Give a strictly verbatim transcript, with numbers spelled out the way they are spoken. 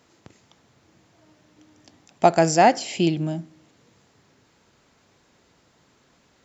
показать фильмы